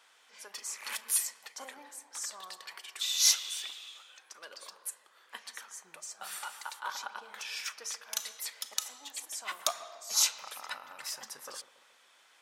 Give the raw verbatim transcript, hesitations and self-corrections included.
Så distans. Dennis song. Middle. Discarded. Dennis song.